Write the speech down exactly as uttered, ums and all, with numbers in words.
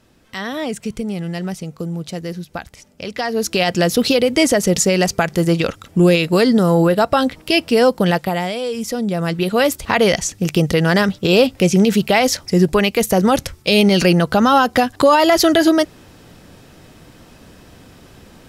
Ah, es que tenían un almacén con muchas de sus partes. El caso es que Atlas sugiere deshacerse de las partes de York. Luego el nuevo Vegapunk, que quedó con la cara de Edison, llama al viejo este, Haredas, el que entrenó a Nami. ¿Eh? ¿Qué significa eso? Se supone que estás muerto. En el reino Kamabaka, Koala hace un resumen